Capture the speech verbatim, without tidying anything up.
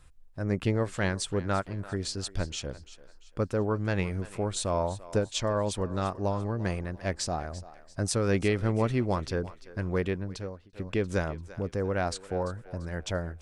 and the King of France would not increase his pension. But there were many who foresaw that Charles would not long remain in exile, and so they gave him what he wanted, and waited until he could give them what they would ask for in their turn.